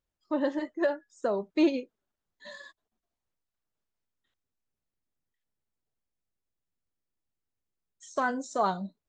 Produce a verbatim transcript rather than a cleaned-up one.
我的那个手臂。酸爽。